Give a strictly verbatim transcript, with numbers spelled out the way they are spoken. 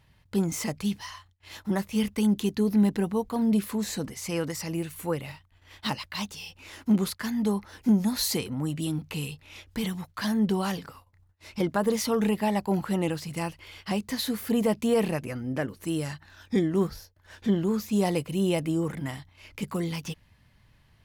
Pensativa, una cierta inquietud me provoca un difuso deseo de salir fuera, a la calle, buscando no sé muy bien qué, pero buscando algo. El Padre Sol regala con generosidad a esta sufrida tierra de Andalucía luz, luz y alegría diurna que con la llegada